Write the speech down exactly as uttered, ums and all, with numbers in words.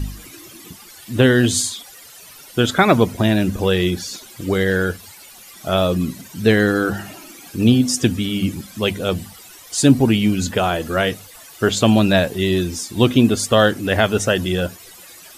there's there's kind of a plan in place where um, there needs to be like a simple to use guide, right? For someone that is looking to start, they have this idea.